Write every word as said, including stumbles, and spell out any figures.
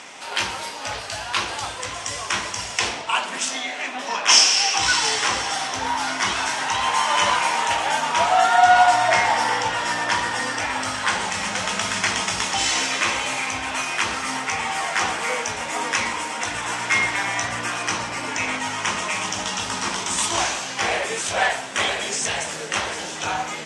Sweat, baby, sweat.